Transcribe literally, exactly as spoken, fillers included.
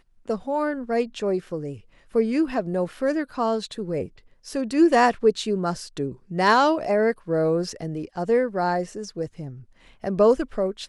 the horn right joyfully, for you have no further cause to wait. So do that which you must do." Now Eric rose, and the other rises with him, and both approach